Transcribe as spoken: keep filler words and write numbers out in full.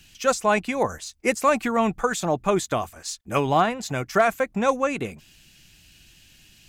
just like yours. It's like your own personal post office. No lines, no traffic, no waiting.